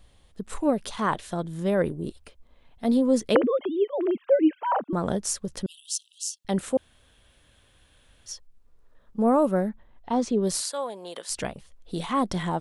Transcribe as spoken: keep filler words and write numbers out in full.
The poor cat felt very weak, and he was able to eat only thirty-five mullets with tomato sauce and four. Moreover, as he was so in need of strength, he had to have